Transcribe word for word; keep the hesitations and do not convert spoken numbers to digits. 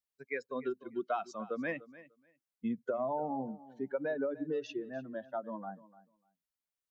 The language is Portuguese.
essa questão da tributação também. Então, fica melhor de mexer, né, no mercado online.